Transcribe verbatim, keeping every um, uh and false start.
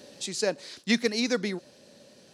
She said, you can either be